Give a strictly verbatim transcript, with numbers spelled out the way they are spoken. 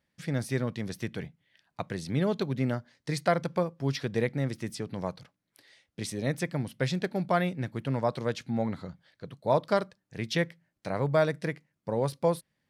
финансиране от инвеститори, а през миналата година три стартъпа получиха директна инвестиция от Novator. Присъединете се към успешните компании, на които Novator вече помогнаха, като CloudCard, Recheck, Travel by Electric, ProLaspos